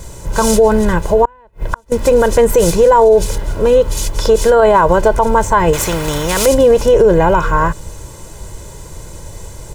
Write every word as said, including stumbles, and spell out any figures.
กังวลนะเพราะว่าเอาจริงๆมันเป็นสิ่งที่เราไม่คิดเลยอะว่าจะต้องมาใส่สิ่งนี้ไม่มีวิธีอื่นแล้วเหรอคะ